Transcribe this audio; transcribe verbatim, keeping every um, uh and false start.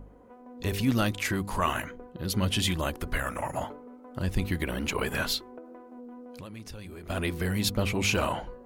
If you like true crime as much as you like the paranormal, I think you're going to enjoy this. Let me tell you about a very special show